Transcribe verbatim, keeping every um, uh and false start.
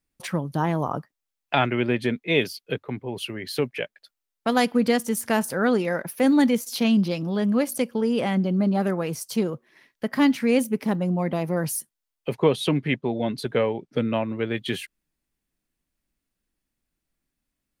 cultural dialogue. And religion is a compulsory subject. But like we just discussed earlier, Finland is changing linguistically and in many other ways too. The country is becoming more diverse. Of course, some people want to go the non-religious